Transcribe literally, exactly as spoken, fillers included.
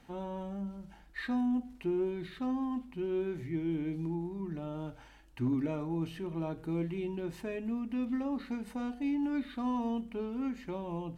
Chante, chante, vieux moulin, tout là-haut sur la colline, fais-nous de blanche farine. Chante, chante,